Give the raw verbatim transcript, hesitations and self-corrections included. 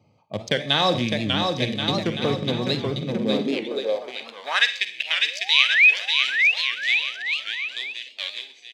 of technology, technology, and interpersonal relationship. Wanted to